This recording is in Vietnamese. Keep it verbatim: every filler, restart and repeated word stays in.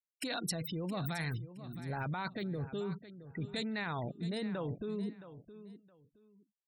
kiệm, trái phiếu và vàng là ba kênh đầu tư, thì kênh nào nên đầu tư